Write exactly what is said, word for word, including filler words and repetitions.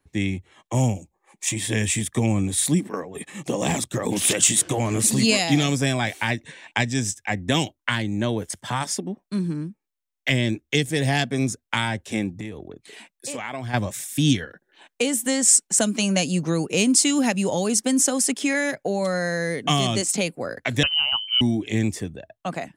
the, oh, she says she's going to sleep early. The last girl who said she's going to sleep yeah. early. You know what I'm saying? Like, I, I just, I don't. I know it's possible. Mm-hmm. And if it happens, I can deal with it. So it, I don't have a fear. Is this something that you grew into? Have you always been so secure, or did uh, this take work? I grew into that. Okay.